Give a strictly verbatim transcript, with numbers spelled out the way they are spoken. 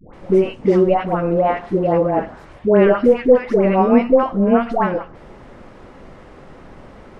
de, de vida familiar y laboral. Bueno, lo cierto es que de momento no están